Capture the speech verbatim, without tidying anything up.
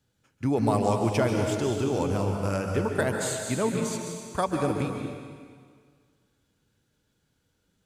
do a monologue, which I will still do, on how uh, Democrats, you know, he's probably going to beat